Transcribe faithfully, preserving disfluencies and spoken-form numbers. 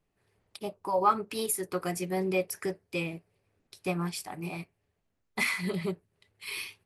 結構ワンピースとか自分で作ってきてましたね。